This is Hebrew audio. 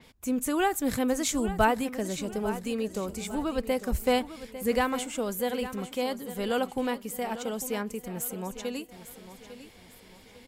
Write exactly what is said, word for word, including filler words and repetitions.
תמצאו לעצמכם איזשהו בדי כזה שאתם עובדים איתו. תשבו בבתי קפה, זה גם משהו שעוזר להתמקד, ולא לקום מהכיסא עד שלא סיימתי את המשימות שלי.